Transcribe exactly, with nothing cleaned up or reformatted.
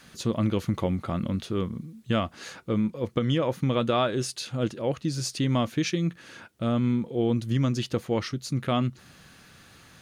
zu Angriffen kommen kann. Und äh, ja, ähm, auch bei mir auf dem Radar ist halt auch dieses Thema Phishing ähm, und wie man sich davor schützen kann.